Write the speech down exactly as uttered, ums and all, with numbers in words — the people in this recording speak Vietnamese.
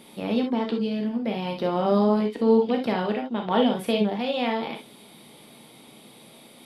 Dạ giống ba tôi ghê luôn á bà, trời ơi thương quá trời quá đất, mà mỗi lần xem là thấy à,